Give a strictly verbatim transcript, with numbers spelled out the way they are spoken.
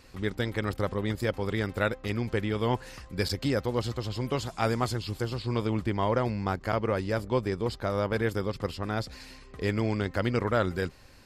Advierten que nuestra provincia podría entrar en un periodo de sequía. Todos estos asuntos, además en sucesos, uno de última hora, un macabro hallazgo de dos cadáveres de dos personas en un camino rural del